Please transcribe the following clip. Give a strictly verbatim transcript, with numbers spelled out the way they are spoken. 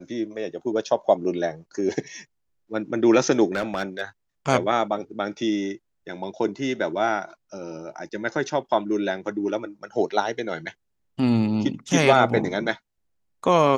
พี่ไม่อยากจะพูดว่าชอบความรุนแรงคือมันมันดูแล้วสนุกนะมันนะแต่ว่าบางบางทีอย่างบางคนที่แบบว่าเอ่ออาจจะไม่ค่อยชอบความรุนแรงพอดูแล้วมันมันโหดร้ายไปหน่อยไหมคิดคิดว่าเป็นอย่างนั้นไหมก็